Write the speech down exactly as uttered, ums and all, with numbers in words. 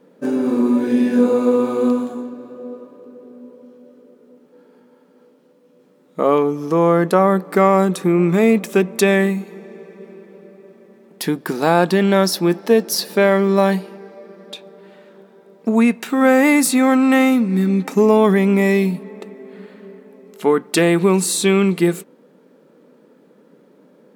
O Lord our God, who made the day to gladden us with its fair light, we praise your name, imploring aid, for day will soon give